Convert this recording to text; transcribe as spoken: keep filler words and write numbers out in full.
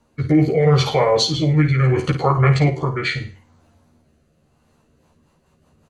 The Both Honors class is only given with departmental permission.